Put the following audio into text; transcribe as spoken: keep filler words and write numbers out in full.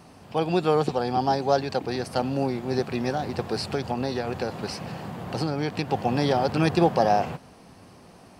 Fue algo muy doloroso para mi mamá, igual ahorita pues ella está muy, muy deprimida, ahorita pues estoy con ella, ahorita pues pasando el mayor tiempo con ella, ahorita no hay tiempo para,